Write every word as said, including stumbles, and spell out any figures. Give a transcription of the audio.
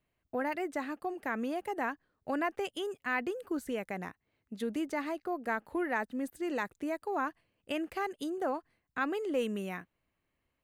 ᱚᱲᱟᱜ ᱨᱮ ᱡᱟᱦᱟᱸ ᱠᱚᱢ ᱠᱟᱹᱢᱤ ᱟᱠᱟᱫᱟ ᱚᱱᱟᱛᱮ ᱤᱧ ᱟᱹᱰᱤᱧ ᱠᱩᱥᱤ ᱟᱠᱟᱱᱟ ᱾ ᱡᱩᱫᱤ ᱡᱟᱦᱟᱸᱭ ᱠᱚ ᱜᱟᱹᱠᱷᱩᱲ ᱨᱟᱡᱽᱢᱤᱥᱛᱨᱤ ᱞᱟᱹᱠᱛᱤ ᱟᱠᱚᱣᱟ ᱮᱱᱠᱷᱟᱱ ᱤᱧ ᱫᱚ ᱟᱢᱤᱧ ᱞᱟᱹᱭ ᱢᱮᱭᱟ ᱾